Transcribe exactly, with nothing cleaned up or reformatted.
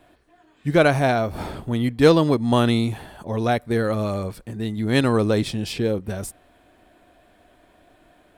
you got to have, when you're dealing with money or lack thereof, and then you're in a relationship that's